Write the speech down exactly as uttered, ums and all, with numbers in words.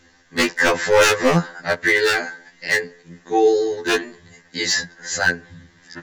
Make up forever, Aprilia, and golden is sun.